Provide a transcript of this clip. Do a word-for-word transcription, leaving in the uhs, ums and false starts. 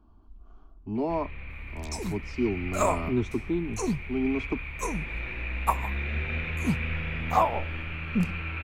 Но а, вот сил на наступление, ну не наступ.